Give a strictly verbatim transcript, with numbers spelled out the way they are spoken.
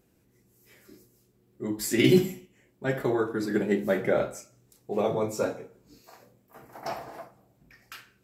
Oopsie. My coworkers are gonna hate my guts. Hold on one second.